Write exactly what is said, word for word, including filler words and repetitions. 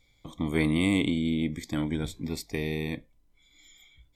вдъхновение и бихте могли да, да сте